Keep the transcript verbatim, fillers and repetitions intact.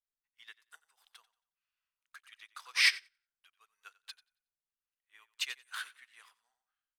il est important que tu décroches de bonnes notes et obtiennes régulièrement